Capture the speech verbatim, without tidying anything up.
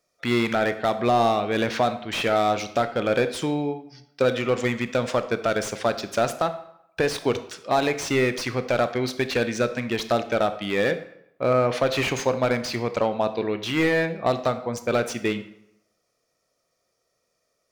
piei în a recabla elefantul și a ajuta călărețul. Dragilor, vă invităm foarte tare să faceți asta. Pe scurt, Alex e psihoterapeut specializat în gestalt terapie, face și o formare în psihotraumatologie, alta în constelații de